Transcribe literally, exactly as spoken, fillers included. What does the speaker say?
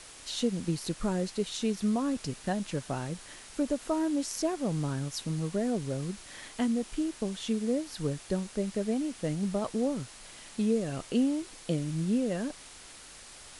Shouldn't be surprised if she's mighty countrified, for the farm is several miles from a railroad, and the people she lives with don't think of anything but work, year in and year